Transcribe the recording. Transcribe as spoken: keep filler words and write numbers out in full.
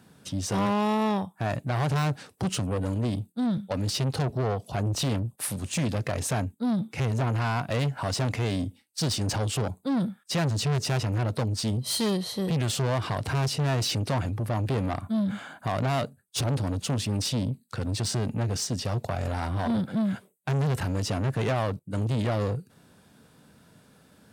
提升哦，哎，然后他不足的能力，嗯，我们先透过环境辅具的改善，嗯，可以让他哎，好像可以自行操作，嗯，这样子就会加强他的动机，是是。比如说，好，他现在行动很不方便嘛，嗯，好，那传统的助行器可能就是那个四脚拐啦，哈，嗯嗯，按那个坦白讲，那个要能力要。